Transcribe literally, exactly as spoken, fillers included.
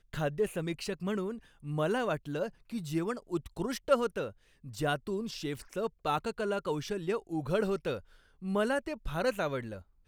खाद्य समीक्षक म्हणून, मला वाटलं की जेवण उत्कृष्ट होतं, ज्यातून शेफचं पाककला कौशल्य उघड होतं. मला ते फारच आवडलं.